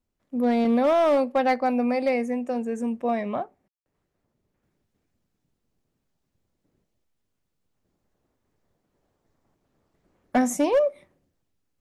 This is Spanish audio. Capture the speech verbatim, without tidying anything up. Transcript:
Bueno, ¿para cuando me lees entonces un poema? ¿Ah, sí?